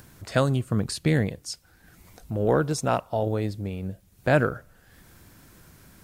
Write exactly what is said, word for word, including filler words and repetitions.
I'm telling you from experience, more does not always mean better.